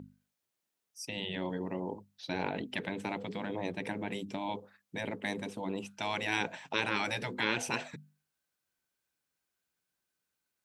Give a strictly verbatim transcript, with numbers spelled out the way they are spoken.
Sí, obvio, bro. O sea, hay que pensar a futuro. Imagínate que Alvarito de repente sube una historia, Arao de tu casa.